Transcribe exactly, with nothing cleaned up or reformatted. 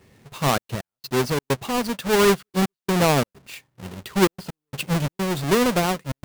podcast is a repository for industry knowledge and a tool through which engineers learn about and